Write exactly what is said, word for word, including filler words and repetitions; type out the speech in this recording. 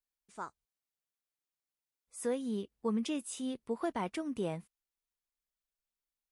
否。所以我们这期不会把重点